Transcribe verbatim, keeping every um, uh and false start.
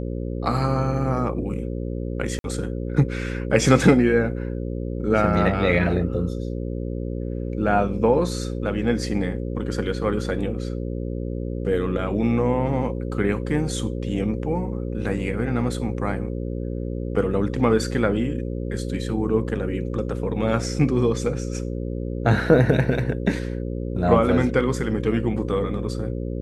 Ah, uy. Ahí sí no sé. Ahí sí no tengo ni idea. Se mira ilegal La, entonces. la dos la vi en el cine porque salió hace varios años. Pero la uno creo que en su tiempo la llegué a ver en Amazon Prime. Pero la última vez que la vi, estoy seguro que la vi en plataformas dudosas. No, pues Probablemente algo se le metió a mi computadora, no lo sé.